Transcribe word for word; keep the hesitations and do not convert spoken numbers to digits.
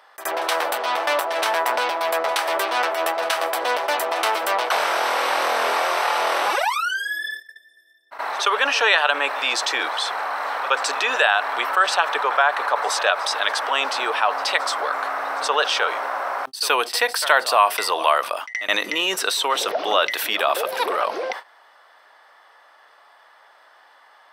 So we're going to show you how to make these tubes. But to do that, we first have to go back a couple steps and explain to you how ticks work. So let's show you. So a tick starts off as a larva, and it needs a source of blood to feed off of to grow.